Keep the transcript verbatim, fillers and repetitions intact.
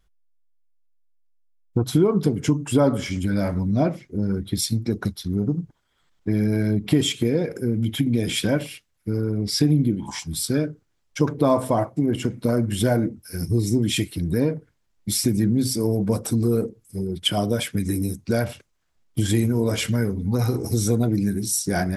Katılıyorum tabii. Çok güzel düşünceler bunlar. Ee, kesinlikle katılıyorum. Ee, keşke e, bütün gençler e, senin gibi düşünse çok daha farklı ve çok daha güzel, e, hızlı bir şekilde istediğimiz o batılı e, çağdaş medeniyetler düzeyine ulaşma yolunda hı- hızlanabiliriz. Yani